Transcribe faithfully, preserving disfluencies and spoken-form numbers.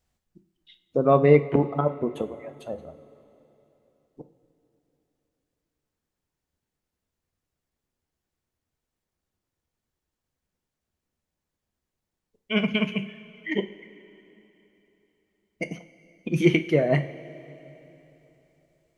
चलो अब एक पू, आप पूछो कोई अच्छा सा। ये क्या है?